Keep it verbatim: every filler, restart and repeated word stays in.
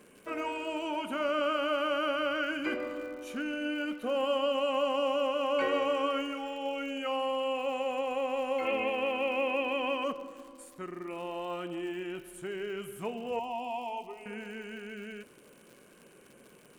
Страницы злобы.